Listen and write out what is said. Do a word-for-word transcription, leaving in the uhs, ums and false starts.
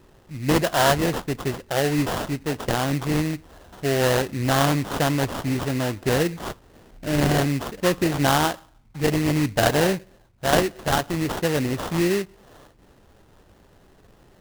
mid-August, which is always super challenging for non-summer seasonal goods. And silk is not getting any better, right? Cotton is still an issue.